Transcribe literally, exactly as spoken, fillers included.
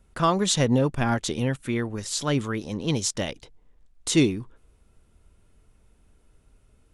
Congress had no power to interfere with slavery in any state. two.